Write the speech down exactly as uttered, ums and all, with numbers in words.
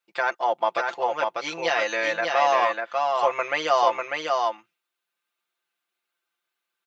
มีการออกมาประท้วงแบบยิ่งใหญ่เลยแล้วก็แล้วก็คนมันไม่ยอมมันไม่ยอม